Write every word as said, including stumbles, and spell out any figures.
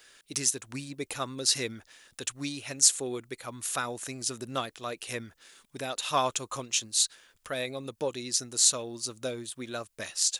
It is that we become as him, that we henceforward become foul things of the night like him, without heart or conscience, preying on the bodies and the souls of those we love best.